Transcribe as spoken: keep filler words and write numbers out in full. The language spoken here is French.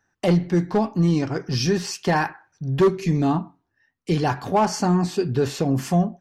Elle peut contenir jusqu'à documents et la croissance de son fonds